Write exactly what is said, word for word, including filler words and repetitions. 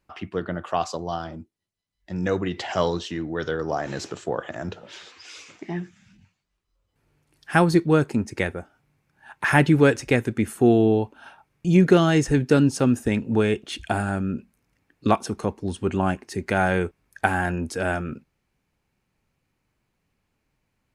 people are going to cross a line and nobody tells you where their line is beforehand. Yeah. How is it working together? Had you worked together before? You guys have done something which um, lots of couples would like to go and um,